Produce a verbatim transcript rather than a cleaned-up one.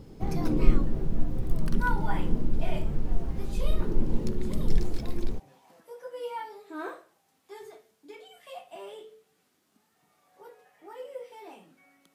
Until now. No way. It, the chain. Who could we have? Huh? Does it? Did you hit eight? What? What are you hitting?